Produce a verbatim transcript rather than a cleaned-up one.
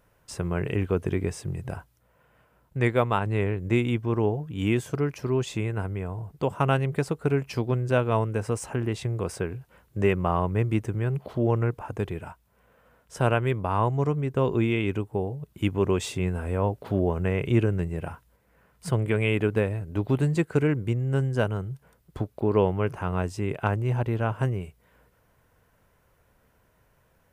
말씀을 읽어드리겠습니다. 네가 만일 네 입으로 예수를 주로 시인하며 또 하나님께서 그를 죽은 자 가운데서 살리신 것을 내 마음에 믿으면 구원을 받으리라. 사람이 마음으로 믿어 의에 이르고 입으로 시인하여 구원에 이르느니라. 성경에 이르되 누구든지 그를 믿는 자는 부끄러움을 당하지 아니하리라 하니